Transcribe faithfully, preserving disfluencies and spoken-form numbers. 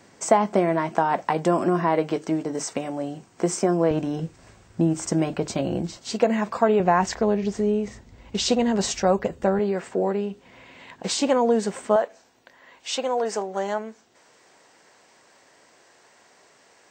Sat there and I thought, I don't know how to get through to this family. This young lady needs to make a change. Is she going to have cardiovascular disease? Is she going to have a stroke at thirty or forty? Is she going to lose a foot? Is she going to lose a limb?